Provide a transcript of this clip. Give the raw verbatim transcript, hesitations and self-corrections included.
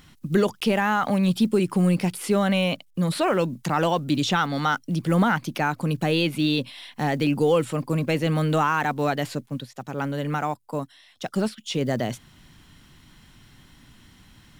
bloccherà ogni tipo di comunicazione non solo tra lobby, diciamo, ma diplomatica con i paesi eh, del Golfo, con i paesi del mondo arabo. Adesso appunto si sta parlando del Marocco. Cioè, cosa succede adesso?